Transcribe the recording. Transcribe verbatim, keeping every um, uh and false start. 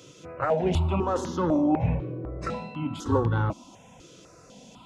I wish to my soul you'd slow down.